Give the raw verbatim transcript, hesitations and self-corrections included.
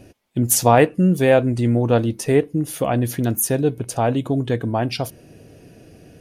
Im zweiten werden die Modalitäten für eine finanzielle Beteiligung der Gemeinschaft